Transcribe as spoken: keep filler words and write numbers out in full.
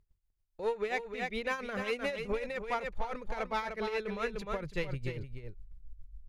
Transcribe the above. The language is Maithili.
ओ व्यक्ति बिना नहाइने धोइने परफॉर्म करबाक लेल मंच पर चढ़ि गेल।